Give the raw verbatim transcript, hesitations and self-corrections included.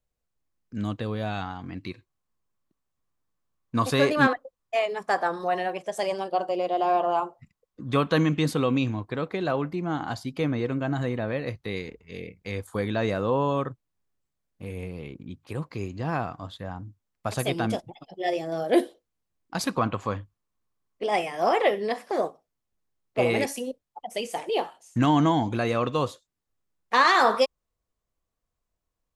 No te voy a mentir. No Es que sé, y últimamente eh, no está tan bueno lo que está saliendo en cartelera, la verdad. yo también pienso lo mismo. Creo que la última, así que me dieron ganas de ir a ver, este, eh, eh, fue Gladiador, eh, y creo que ya, o sea, pasa Hace que muchos también... años Gladiador. ¿Hace cuánto fue? Gladiador, no es como por lo menos Eh, cinco o seis años. no, no, Gladiador dos. Ah, ok.